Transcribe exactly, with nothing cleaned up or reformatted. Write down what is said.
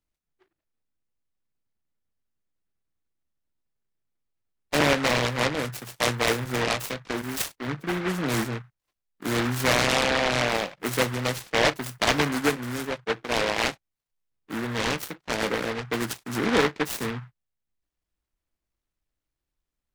É, não, realmente, os pavones de lá são coisas incríveis mesmo. Eu já, eu já vi umas fotos e tal, uma amiga minha já foi pra lá. E, nossa, cara, é uma coisa tipo de louco, assim.